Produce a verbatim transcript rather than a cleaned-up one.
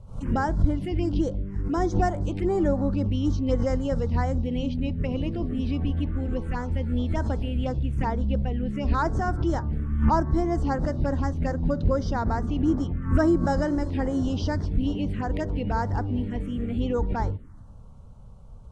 एक बार फिर से देखिए, मंच पर इतने लोगों के बीच निर्दलीय विधायक दिनेश ने पहले तो बीजेपी की पूर्व सांसद नीता पटेरिया की साड़ी के पल्लू से हाथ साफ किया और फिर इस हरकत पर हंसकर खुद को शाबाशी भी दी। वहीं बगल में खड़े ये शख्स भी इस हरकत के बाद अपनी हंसी नहीं रोक पाए।